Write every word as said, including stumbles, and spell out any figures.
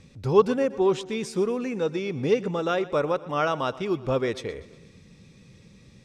ધોધને પોષતી સુરુલી નદી મેઘમલાઈ પર્વતમાળામાંથી ઉદ્ભવે છે.